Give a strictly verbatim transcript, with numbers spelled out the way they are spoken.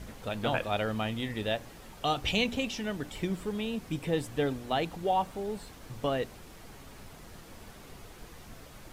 Glad, no, glad I reminded you to do that. Uh, pancakes are number two for me because they're like waffles, but